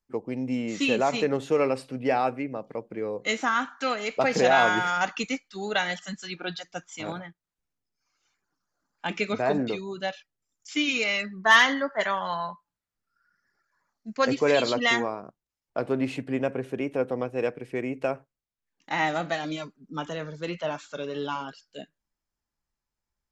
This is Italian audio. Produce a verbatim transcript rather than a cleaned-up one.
quindi Sì, cioè, l'arte sì, non solo la studiavi, ma proprio esatto. E la poi c'era creavi. architettura nel senso di Eh, progettazione, anche col bello. computer. Sì, è bello, però un po' E qual era la difficile. tua, la tua disciplina preferita, la tua materia preferita? Eh, vabbè, la mia materia preferita è la storia dell'arte.